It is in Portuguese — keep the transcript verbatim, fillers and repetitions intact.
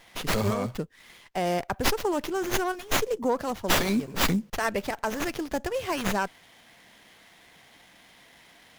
E uhum. pronto. É, a pessoa falou aquilo, às vezes ela nem se ligou que ela falou sim, aquilo. Sim. Sabe? É que, às vezes aquilo tá tão enraizado